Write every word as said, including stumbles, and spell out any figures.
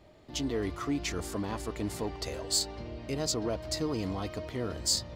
legendary creature from African folktales. It has a reptilian-like appearance,